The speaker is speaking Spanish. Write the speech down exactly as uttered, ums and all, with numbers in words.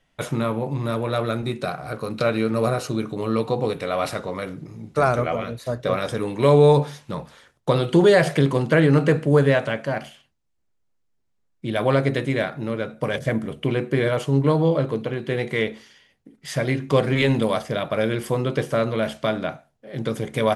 es una, bo- una bola blandita, al contrario, no vas a subir como un loco porque te la vas a comer, te, te Claro, la claro, van, te van a exacto. hacer un globo. No. Cuando tú veas que el contrario no te puede atacar y la bola que te tira, no era- por ejemplo, tú le pegas un globo, el contrario tiene que salir corriendo hacia la pared del fondo, te está dando la espalda. Entonces, ¿qué va